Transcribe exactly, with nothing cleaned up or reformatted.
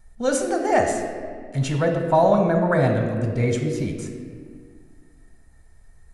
Listen to this. And she read the following memorandum of the day's receipts.